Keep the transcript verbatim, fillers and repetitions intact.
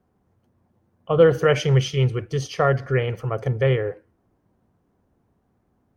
Other threshing machines would discharge grain from a conveyor.